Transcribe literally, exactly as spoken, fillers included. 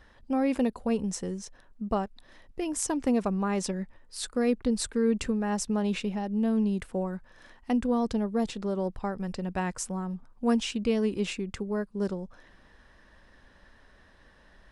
nor even acquaintances, but, being something of a miser, scraped and screwed to amass money she had no need for, and dwelt in a wretched little apartment in a back slum, whence she daily issued to work little